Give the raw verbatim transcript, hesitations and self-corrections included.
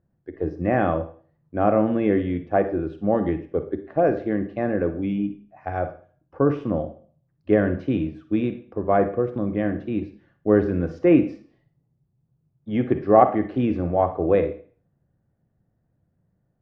because now not only are you tied to this mortgage, but because here in Canada we have personal guarantees, we provide personal guarantees, whereas in the States, you could drop your keys and walk away.